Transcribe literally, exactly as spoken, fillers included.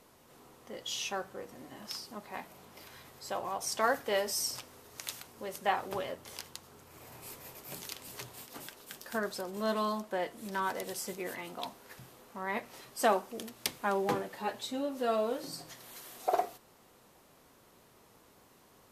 that's sharper than this. Okay, so I'll start this with that width. Curves a little, but not at a severe angle. Alright, so I will want to cut two of those.